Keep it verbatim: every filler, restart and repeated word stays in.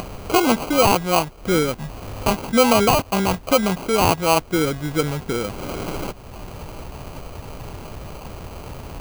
commencé à avoir peur. À ce moment-là, on a commencé à avoir peur, disait mon cœur.